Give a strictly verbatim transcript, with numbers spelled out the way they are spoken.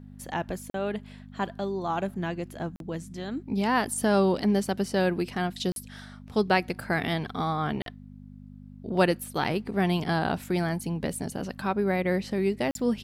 This episode had a lot of nuggets of wisdom. Yeah, so in this episode, we kind of just pulled back the curtain on what it's like running a freelancing business as a copywriter. So you guys will